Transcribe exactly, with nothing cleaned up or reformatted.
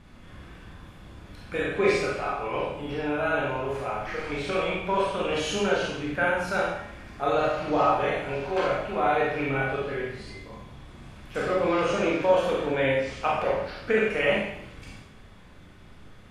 Per questa tavolo, in generale non lo faccio, mi sono imposto nessuna sudditanza all'attuale, ancora attuale, primato televisivo. Cioè proprio me lo sono imposto come approccio. Perché?